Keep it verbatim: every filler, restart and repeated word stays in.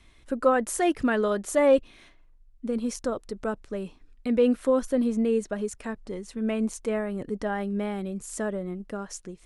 For God's sake, my lord, say—" Then he stopped abruptly, and being forced on his knees by his captors, remained staring at the dying man in sudden and ghastly